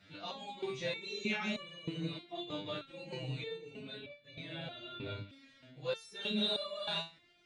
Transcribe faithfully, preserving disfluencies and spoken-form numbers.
الأرض جميعا قبضته يوم القيامة والسماوات